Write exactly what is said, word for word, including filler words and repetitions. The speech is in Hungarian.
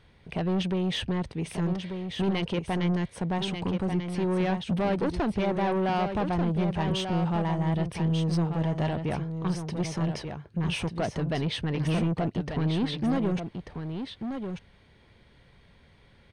kevésbé ismert, viszont kevésbé ismert, mindenképpen viszont egy nagyszabású kompozíciója, vagy ott van például a Paván egy infáns nő halálára című zongora darabja. Azt viszont már sokkal többen ismerik szerintem itthon is. Nagyon itthon is. Nagyon